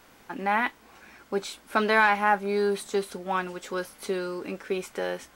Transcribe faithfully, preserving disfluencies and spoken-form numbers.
on that, which from there I have used just one, which was to increase the